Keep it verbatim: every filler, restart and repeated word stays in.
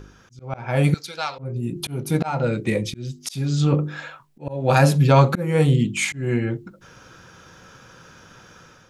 之外，还有一个最大的问题，就是最大的点，其实其实是我我还是比较更愿意去